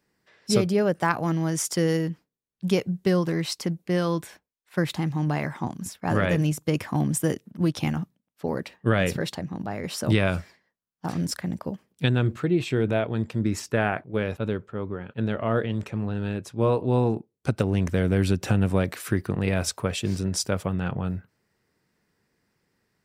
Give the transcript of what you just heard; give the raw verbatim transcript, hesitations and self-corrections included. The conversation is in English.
The so, idea with that one was to get builders to build first-time homebuyer homes rather right. than these big homes that we can't afford right. as first-time homebuyers. So yeah. that one's kind of cool. And I'm pretty sure that one can be stacked with other programs. And there are income limits. Well, we'll put the link there. There's a ton of like frequently asked questions and stuff on that one.